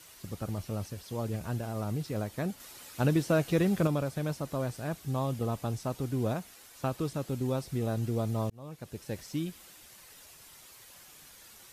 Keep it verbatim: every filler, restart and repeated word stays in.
seputar masalah seksual yang Anda alami, silakan. Anda bisa kirim ke nomor S M S atau WhatsApp nol delapan satu dua satu satu dua sembilan dua nol nol, ketik seksi